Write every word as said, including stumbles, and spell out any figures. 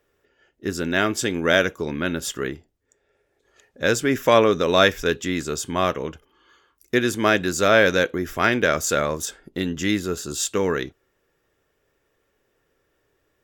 is announcing radical ministry. As we follow the life that Jesus modeled, it is my desire that we find ourselves in Jesus' story.